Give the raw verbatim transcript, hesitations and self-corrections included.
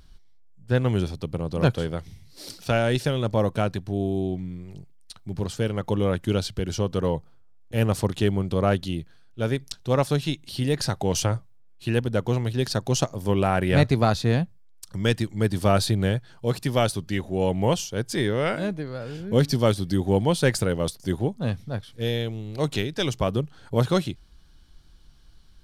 Δεν νομίζω θα το παίρνω τώρα που το είδα. Θα ήθελα να πάρω κάτι που μου προσφέρει ένα color accuracy περισσότερο, ένα φορ κέι μονιτοράκι. Δηλαδή τώρα αυτό έχει χίλια εξακόσια, χίλια πεντακόσια με χίλια εξακόσια δολάρια. Με τη βάση, ε. Με τη, με τη βάση, ναι. Όχι τη βάση του τοίχου όμως. Έτσι. Ε? Ε, τη βάση. Όχι τη βάση του τοίχου όμως. Έξτρα η βάση του τοίχου. Ναι, εντάξει. Οκ, ε, okay, τέλος πάντων. Βασικά όχι.